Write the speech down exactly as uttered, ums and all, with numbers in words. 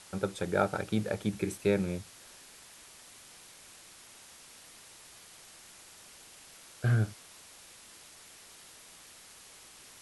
انت بتشجعها فاكيد اكيد كريستيانو يعني.